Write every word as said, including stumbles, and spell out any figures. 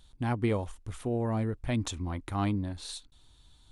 Now be off before I repent of my kindness.